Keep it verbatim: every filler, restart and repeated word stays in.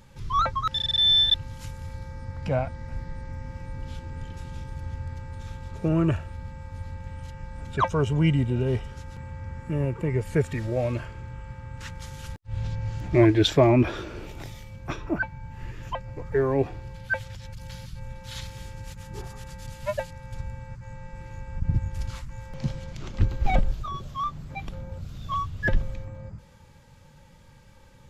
Got one. It's your first weedy today. And I think a fifty-one. And I just found an arrow.